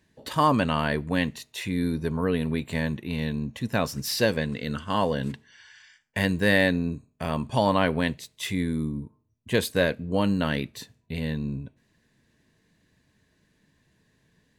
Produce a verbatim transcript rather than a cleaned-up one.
Tom and I went to the Marillion Weekend in two thousand seven in Holland, and then um, Paul and I went to just that one night in